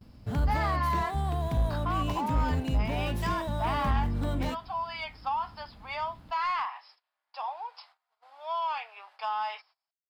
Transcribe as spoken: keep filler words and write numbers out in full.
It'll totally exhaust us real fast. Don't warn you guys.